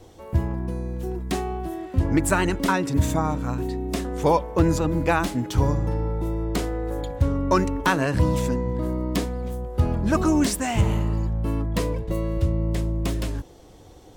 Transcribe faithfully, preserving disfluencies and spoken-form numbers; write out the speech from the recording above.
Mit seinem alten Fahrrad vor unserem Gartentor. Und alle riefen, look who's there.